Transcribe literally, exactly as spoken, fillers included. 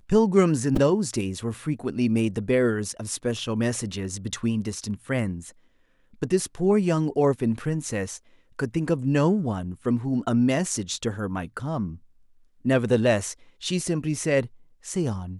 Pilgrims in those days were frequently made the bearers of special messages between distant friends, but this poor young orphan princess could think of no one from whom a message to her might come. Nevertheless, she simply said, "Say on."